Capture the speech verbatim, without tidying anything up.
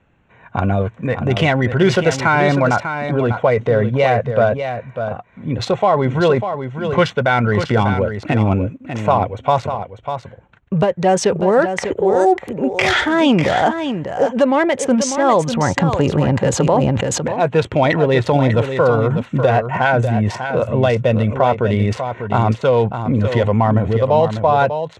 Uh, now, they, they can't reproduce they at this time. We're not time. really We're quite there really yet, quite there but, yet, but uh, you know, so far we've really, so far we've really pushed the boundaries pushed beyond the boundaries what anyone, anyone, anyone thought was possible. Thought was possible. But does it work? But does it work? Well, kinda. kinda. The marmots the themselves, themselves weren't completely weren't invisible. invisible. At this point, really, it's only the fur that has these uh, light-bending properties. Um, so, um, you know, if you have a marmot with a bald spot,